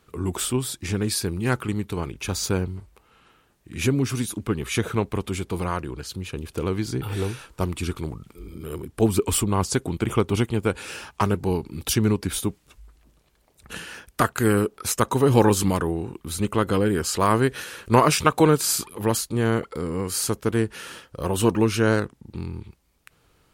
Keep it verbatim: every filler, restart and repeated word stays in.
luxus, že nejsem nějak limitovaný časem, že můžu říct úplně všechno, protože to v rádiu nesmíš ani v televizi. Ano. Tam ti řeknu pouze osmnáct sekund, rychle to řekněte, anebo tři minuty vstup. Tak z takového rozmaru vznikla Galerie slávy. No až nakonec vlastně se tedy rozhodlo, že